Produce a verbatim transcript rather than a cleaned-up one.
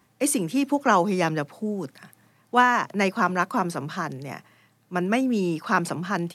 ไอ้สิ่งที่พวกเราพยายามจะพูดว่าในความรักความสัมพันธ์เนี่ยมันไม่มีความสัมพันธ์